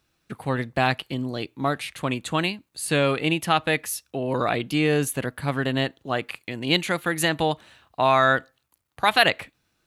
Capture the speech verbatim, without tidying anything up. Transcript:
recorded back in late March twenty twenty. So any topics or ideas that are covered in it, like in the intro, for example, are prophetic.